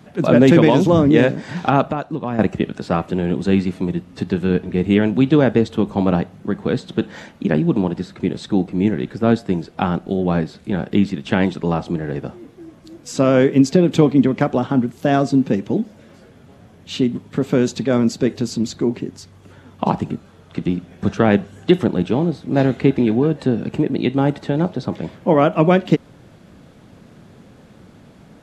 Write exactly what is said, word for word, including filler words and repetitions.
It's about two metres long, long, yeah. yeah. Uh, but look, I had a commitment this afternoon. It was easy for me to, to divert and get here, and we do our best to accommodate requests. But you know, you wouldn't want to discommute a school community because those things aren't always, you know, easy to change at the last minute either. So instead of talking to a couple of hundred thousand people, she prefers to go and speak to some school kids. Oh, I think it could be portrayed differently, John, as a matter of keeping your word to a commitment you'd made to turn up to something. All right, I won't keep